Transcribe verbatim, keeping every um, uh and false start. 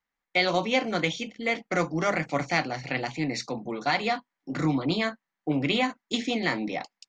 El gobierno de Hitler procuró reforzar las relaciones con Bulgaria, Rumanía, Hungría y Finlandia.